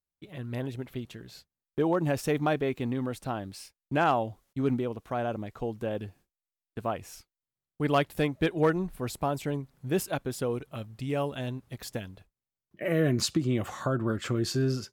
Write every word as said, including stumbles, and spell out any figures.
and management features. Bitwarden has saved my bacon numerous times. Now, you wouldn't be able to pry it out of my cold, dead device. We'd like to thank Bitwarden for sponsoring this episode of D L N Extend. And speaking of hardware choices,